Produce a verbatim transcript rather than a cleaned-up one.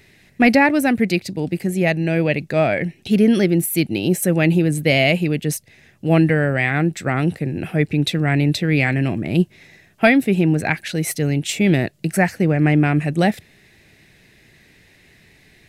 My dad was unpredictable because he had nowhere to go. He didn't live in Sydney, so when he was there, he would just wander around drunk and hoping to run into Rhiannon or me. Home for him was actually still in Tumut, exactly where my mum had left.